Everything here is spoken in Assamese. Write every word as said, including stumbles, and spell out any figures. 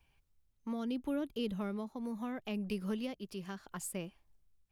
মণিপুৰত এই ধৰ্মসমূহৰ এক দীঘলীয়া ইতিহাস আছে।